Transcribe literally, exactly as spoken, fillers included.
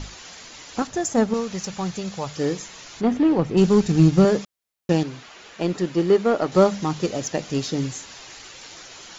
After several disappointing quarters, Nestlé was able to revert the trend and to deliver above market expectations.